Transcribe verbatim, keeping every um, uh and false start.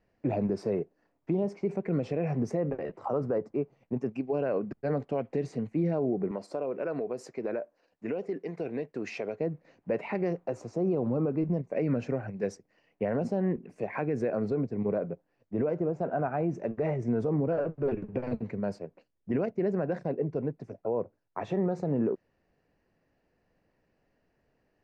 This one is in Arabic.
الهندسيه. في ناس كتير فاكر المشاريع الهندسيه بقت خلاص، بقت ايه، ان انت تجيب ورقه قدامك تقعد ترسم فيها وبالمسطره والقلم وبس كده. لا، دلوقتي الانترنت والشبكات بقت حاجه اساسيه ومهمه جدا في اي مشروع هندسي. يعني مثلا في حاجه زي انظمه المراقبه. دلوقتي مثلا انا عايز اجهز نظام مراقبه للبنك مثلا، دلوقتي لازم ادخل الانترنت في الحوار، عشان مثلا